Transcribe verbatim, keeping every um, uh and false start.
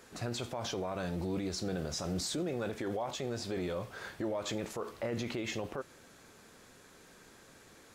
Tensor fascia lata and gluteus minimus. I'm assuming that if you're watching this video, you're watching it for educational purposes.